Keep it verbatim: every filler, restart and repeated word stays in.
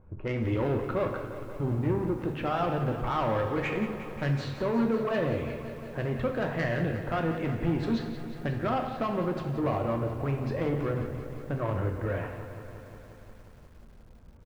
came the old cook, who knew that the child had the power of wishing, and stole it away. And he took a hen and cut it in pieces, and dropped some of its blood on the queen's apron and on her dress.